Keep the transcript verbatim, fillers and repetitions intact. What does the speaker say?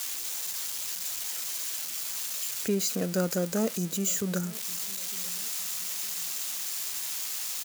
песня да да да иди сюда